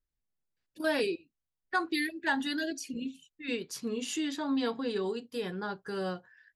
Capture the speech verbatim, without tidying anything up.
对，让别人感觉那个情绪情绪上面会有一点那个，